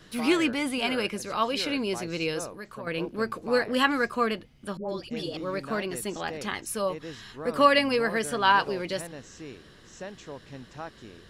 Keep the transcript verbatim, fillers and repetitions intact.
really busy anyway because we're always shooting music videos, recording. We're, we're, we haven't recorded the whole E P. We're recording a single at a time. So recording, we rehearse a lot. We were just... Central Kentucky.